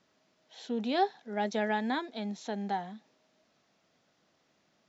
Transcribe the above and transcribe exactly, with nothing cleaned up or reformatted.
Sudhir Rajaratnam and Sundar